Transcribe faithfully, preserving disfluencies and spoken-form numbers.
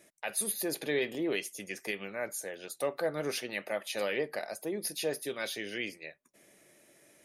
Отсутствие справедливости, дискриминация, жестокое нарушение прав человека остаются частью нашей жизни.